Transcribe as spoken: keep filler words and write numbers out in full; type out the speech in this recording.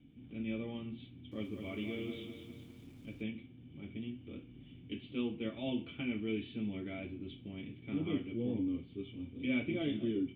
than the other ones as far as the body goes, I think, in my opinion, but it's still, they're all kind of really similar guys at this point. It's kind of hard to pull. Walnuts, this one, I think. Yeah, I think I, weird.